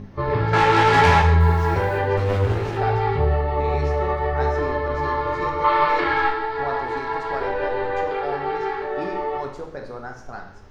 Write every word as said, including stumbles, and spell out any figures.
personas trans.